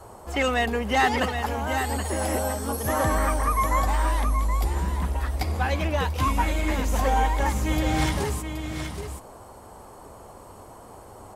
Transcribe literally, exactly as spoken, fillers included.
Cilmen hujan. Cilmen hujan. Balikin nggak?